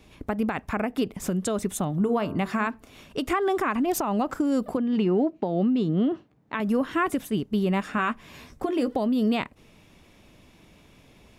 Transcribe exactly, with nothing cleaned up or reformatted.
ปฏิบัติภารกิจเซินโจวสิบสองด้วยนะคะอีกท่านนึงค่ะท่านที่สองก็คือคุณหลิวโป๋หมิงอายุห้าสิบสี่ปีนะคะคุณหลิวโป๋หมิงเนี่ย